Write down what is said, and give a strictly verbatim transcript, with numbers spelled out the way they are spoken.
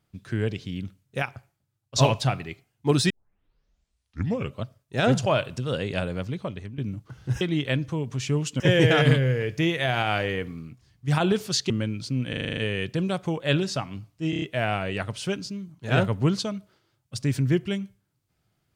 kører det hele. Ja. Og så og optager vi det ikke. Må du sige? Det må jeg da godt. Ja. Det tror jeg, det ved jeg ikke. Jeg har da i hvert fald ikke holdt det hemmeligt endnu. Det er lige an på, på showsene. øh, det er, øh, vi har lidt forskellige, men sådan, øh, dem der er på alle sammen, det er Jakob Svendsen, ja. Jakob Wilson og Stefan Wibling.